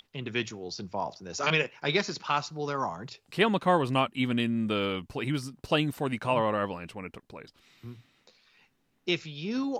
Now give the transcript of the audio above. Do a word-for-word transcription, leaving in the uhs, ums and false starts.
individuals involved in this. I mean, I guess it's possible there aren't. Cale Makar was not even in the play. He was playing for the Colorado Avalanche when it took place. If you